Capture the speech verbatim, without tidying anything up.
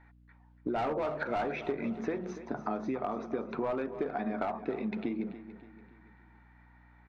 Laura kreischte entsetzt, als ihr aus der Toilette eine Ratte entging.